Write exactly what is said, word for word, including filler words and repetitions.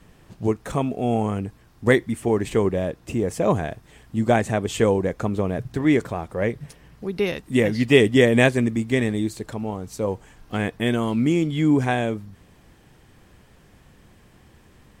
would come on right before the show that T S L had. You guys have a show that comes on at three o'clock, right? We did. Yeah, yes. You did. Yeah, and that's in the beginning. It used to come on. So, uh, and um, me and you have